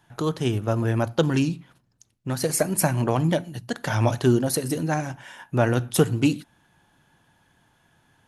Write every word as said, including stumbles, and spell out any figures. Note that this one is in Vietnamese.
cơ thể và về mặt tâm lý, nó sẽ sẵn sàng đón nhận để tất cả mọi thứ nó sẽ diễn ra và nó chuẩn bị